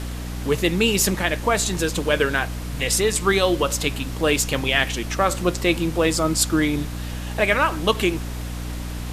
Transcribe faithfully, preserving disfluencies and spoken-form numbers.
within me some kind of questions as to whether or not this is real, what's taking place, can we actually trust what's taking place on screen? And again, I'm not looking